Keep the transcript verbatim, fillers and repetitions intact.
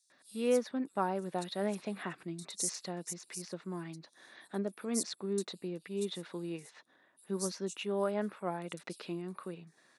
Years went by without anything happening to disturb his peace of mind, and the prince grew to be a beautiful youth, who was the joy and pride of the king and queen.